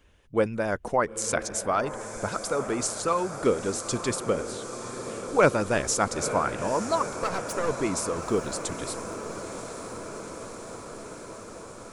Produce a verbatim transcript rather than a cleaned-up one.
When they're quite satisfied, perhaps they'll be so good as to disperse. Whether they're satisfied or not, perhaps they'll be so good as to disperse.